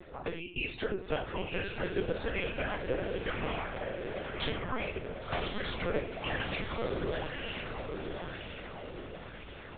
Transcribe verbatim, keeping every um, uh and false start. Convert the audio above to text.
The Eastern Central District of the City of Baghdad is to create, restrict, and to close.